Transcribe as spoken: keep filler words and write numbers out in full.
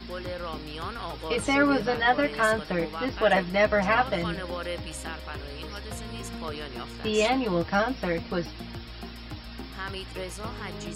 If there was another concert, this would have never happened. The annual concert was